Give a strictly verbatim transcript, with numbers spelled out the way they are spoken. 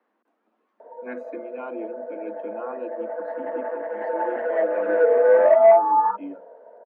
Nel seminario interregionale di Posillipo conseguì poi la licenza in teologia.